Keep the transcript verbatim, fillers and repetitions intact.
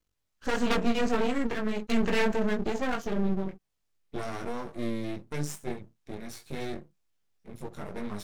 O sea, si lo pienso bien, entre, entre antes de empiece va a ser mejor. Claro, y pues te tienes que enfocar demasiado